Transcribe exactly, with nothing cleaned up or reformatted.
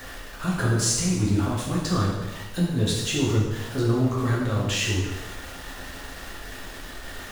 I'll come and stay with you half my time and nurse the children, as an old grand aunt should.